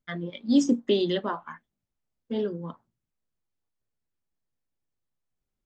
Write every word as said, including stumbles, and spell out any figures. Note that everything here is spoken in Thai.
อันนี้ยี่สิบปีหรือเปล่าคะไม่รู้อ่ะ